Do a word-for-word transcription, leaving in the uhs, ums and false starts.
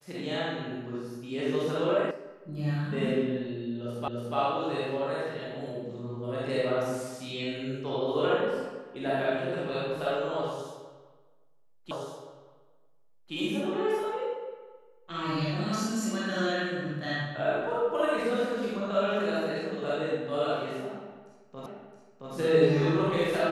serían pues diez, doce dólares. De los, los pavos de Fortnite serían como, pues normalmente ya van ciento dos dólares. Y la camisa te puede costar unos quince dólares también. Ah, ya, unos ciento cincuenta dólares en total. Ah, pon- ponle que son ciento cincuenta dólares que gastarías en total en toda la fiesta. Entonces, yo Ya. creo que es algo